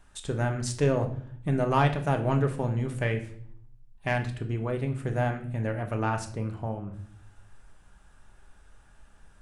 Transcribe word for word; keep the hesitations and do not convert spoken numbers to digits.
to them still in the light of that wonderful new faith, and to be waiting for them in their everlasting home.